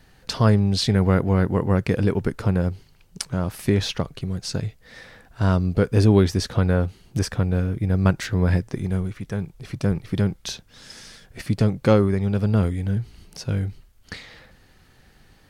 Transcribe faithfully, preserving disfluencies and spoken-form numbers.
times, you know, where where where I get a little bit kind of uh, fear struck, you might say. Um, but there's always this kind of this kind of you know mantra in my head that, you know, if you don't if you don't if you don't if you don't go, then you'll never know, you know. So